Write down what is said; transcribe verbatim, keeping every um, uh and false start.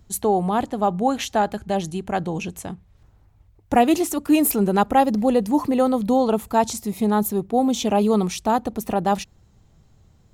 шестого марта в обоих штатах дожди продолжатся. Правительство Квинсленда направит более двух миллионов долларов в качестве финансовой помощи районам штата, пострадавшим